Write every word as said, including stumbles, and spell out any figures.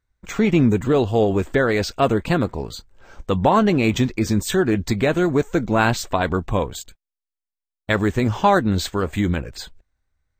Treating the drill hole with various other chemicals, the bonding agent is inserted together with the glass fiber post. Everything hardens for a few minutes.